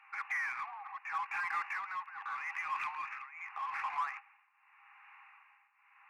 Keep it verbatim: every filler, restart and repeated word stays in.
Hotel Tango two November, A D L zero three, Alpha Mike.